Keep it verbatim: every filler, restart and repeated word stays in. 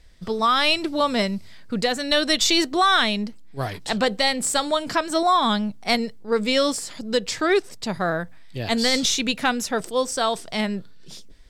blind woman who doesn't know that she's blind. Right. But then someone comes along and reveals the truth to her. Yes. And then she becomes her full self, and